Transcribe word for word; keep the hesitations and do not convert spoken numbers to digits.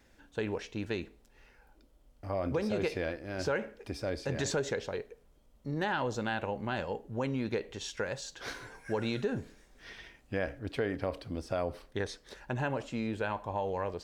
So you'd watch T V. Oh, and when dissociate, you get, yeah. Sorry? Dissociate. And dissociate. Sorry. Now, as an adult male, when you get distressed, what do you do? Yeah, retreat off to myself. Yes. And how much do you use alcohol or other